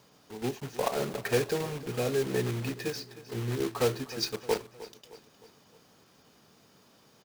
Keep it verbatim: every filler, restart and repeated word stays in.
rufen vor allem Erkältungen, virale Meningitis und Myokarditis hervor.